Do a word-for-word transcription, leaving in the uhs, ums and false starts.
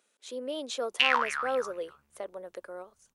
She means she'll tell Miss Rosalie, said one of the girls.